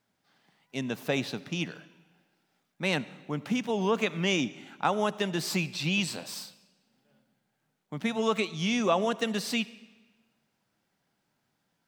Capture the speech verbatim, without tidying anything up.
in the face of Peter. Man, when people look at me, I want them to see Jesus. When people look at you, I want them to see